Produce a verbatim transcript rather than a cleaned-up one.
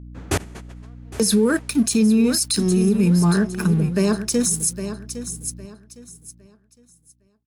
His work continues to leave a mark on the Baptists, Baptists, Baptists, Baptists.